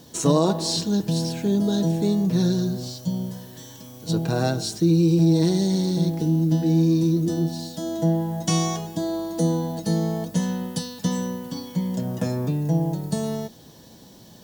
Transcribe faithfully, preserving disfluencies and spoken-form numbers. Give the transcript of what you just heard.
Thought slips through my fingers as I pass the egg and beans.